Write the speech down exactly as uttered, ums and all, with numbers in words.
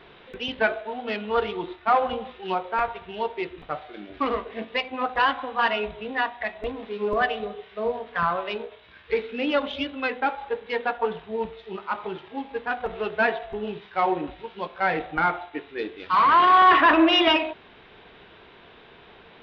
Līdz ar to mēs arī uz Kauniņas un no tā tik nopietni saslimumi. Bet no tā tu varēji zināt, kad viņi bija norījuši no Kauniņas. Es nejauši iedomājos apskatīties apaļšbults, un apaļšbults es atradu dažs krūmus Kauniņas, lūk, no kā es nācu pie svētdienas. Ā, mīļais!